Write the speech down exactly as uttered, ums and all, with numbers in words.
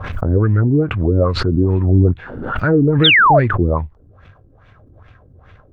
I remember it well, said the old woman. I remember it quite well.